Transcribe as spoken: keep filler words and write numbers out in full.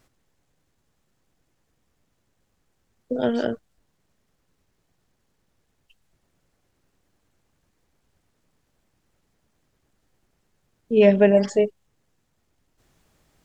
Heeh. Iya benar sih.